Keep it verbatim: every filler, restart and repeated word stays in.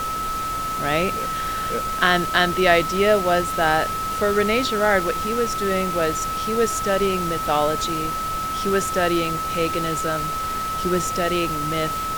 right? Yeah. Yeah. And and the idea was that for René Girard, what he was doing was he was studying mythology, he was studying paganism, he was studying myth,